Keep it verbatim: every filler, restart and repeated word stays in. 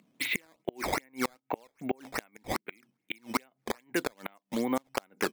Asia Oceania korfball ചാമ്പ്യൻഷിപ്പിൽ India രണ്ട് തവണ മൂന്നാം സ്ഥാനത്തെത്തി.